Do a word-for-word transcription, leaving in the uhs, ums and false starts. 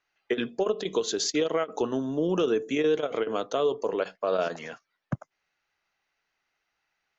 El pórtico se cierra con un muro de piedra rematado por la espadaña.